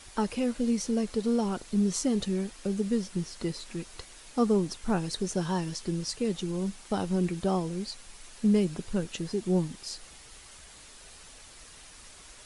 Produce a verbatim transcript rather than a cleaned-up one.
I carefully selected a lot in the center of the business district. Although its price was the highest in the schedule, five hundred dollars, made the purchase at once.